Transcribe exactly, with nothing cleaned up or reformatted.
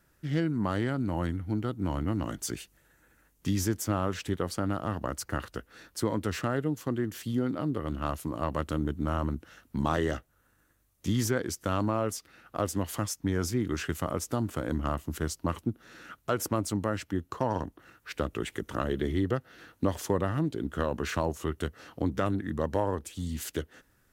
Hellmeier neunhundertneunundneunzig. Diese Zahl steht auf seiner Arbeitskarte, zur Unterscheidung von den vielen anderen Hafenarbeitern mit Namen Meier. Dieser ist damals, als noch fast mehr Segelschiffe als Dampfer im Hafen festmachten, als man zum Beispiel Korn statt durch Getreideheber noch vor der Hand in Körbe schaufelte und dann über Bord hiefte,